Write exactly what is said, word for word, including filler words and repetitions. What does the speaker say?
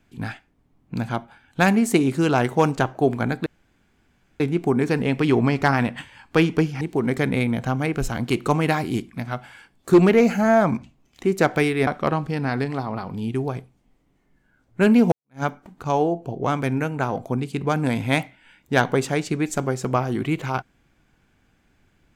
นะนะครับและอันที่สี่คือหลายคนจับกลุ่มกับนักเรียนญี่ปุ่นด้วยกันเองไปอยู่อเมริกาเนี่ยไปไปญี่ปุ่นด้วยกันเองเนี่ยทำให้ภาษาอังกฤษก็ไม่ได้อีกนะครับคือไม่ได้ห้ามที่จะไปเรียนก็ต้องพิจารณาเรื่องราวเหล่านี้ด้วยเรื่องที่หกนะครับเขาบอกว่าเป็นเรื่องราวของคนที่คิดว่าเหนื่อยแฮะอยากไปใช้ชีวิตสบายๆอยู่ที่ไทย